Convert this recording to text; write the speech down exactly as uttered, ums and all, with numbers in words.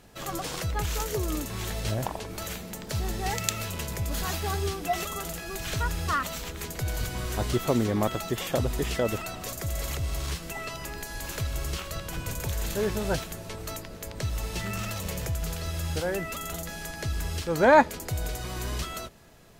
Como aquele cachorrinho. É? Uhum. O cachorrinho dele conseguiu escapar. Aqui, família, mata fechada, fechada. Cadê José? Espera ele. José?